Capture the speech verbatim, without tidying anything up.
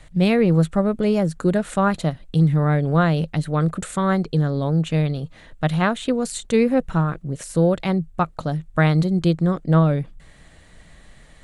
Mary was probably as good a fighter in her own way as one could find in a long journey, but how she was to do her part with sword and buckler Brandon did not know.